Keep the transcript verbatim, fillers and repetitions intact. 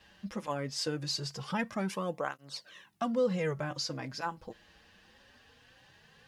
provides services to high-profile brands, and we'll hear about some examples.